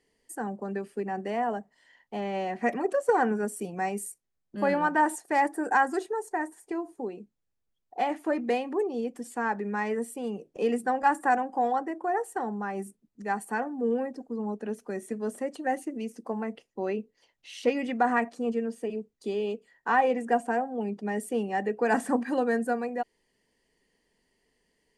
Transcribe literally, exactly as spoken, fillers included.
quando eu fui na dela, é, faz muitos anos assim, mas foi uma Hum, das festas, as últimas festas que eu fui. É, foi bem bonito, sabe? Mas assim, eles não gastaram com a decoração, mas gastaram muito com outras coisas. Se você tivesse visto como é que foi, cheio de barraquinha de não sei o quê. Ah, eles gastaram muito, mas assim, a decoração, pelo menos a mãe dela